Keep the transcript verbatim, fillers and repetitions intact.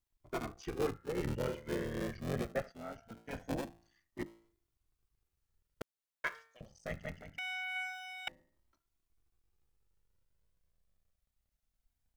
faire un petit roleplay. Moi, je vais jouer le personnage de T F O. Et cinq, cinq, cinq.